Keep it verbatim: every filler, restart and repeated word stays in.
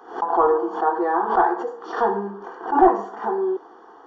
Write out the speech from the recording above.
quality stuff, yeah. But I just can't, sometimes I just can't